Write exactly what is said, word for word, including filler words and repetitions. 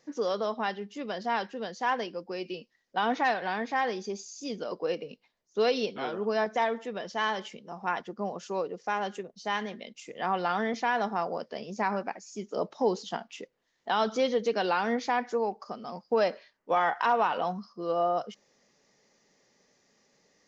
则的话，就剧本杀有剧本杀的一个规定，狼人杀有狼人杀的一些细则规定。所以呢，如果要加入剧本杀的群的话，就跟我说，我就发到剧本杀那边去。然后狼人杀的话，我等一下会把细则 post 上去。然后接着这个狼人杀之后，可能会玩阿瓦隆和